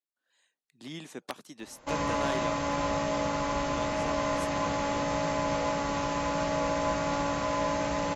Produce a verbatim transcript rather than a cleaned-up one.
L'île fait partie de Staten Island.